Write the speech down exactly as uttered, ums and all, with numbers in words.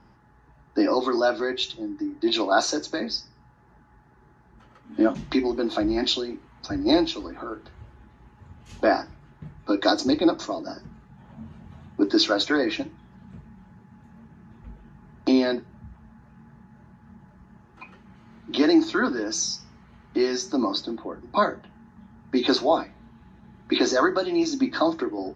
They over-leveraged in the digital asset space. You know, people have been financially, financially hurt bad. But God's making up for all that with this restoration. And getting through this is the most important part. Because why? Because everybody needs to be comfortable